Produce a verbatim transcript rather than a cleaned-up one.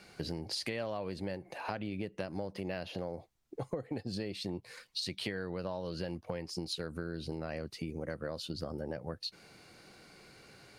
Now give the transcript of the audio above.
And scale always meant, how do you get that multinational organization secure with all those endpoints and servers and I O T and whatever else was on their networks?